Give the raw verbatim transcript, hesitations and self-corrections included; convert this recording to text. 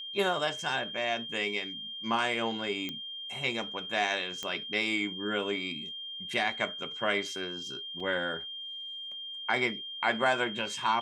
you know, that's not a bad thing. And my only hang up with that is like they really jack up the prices where I could, I'd rather just hop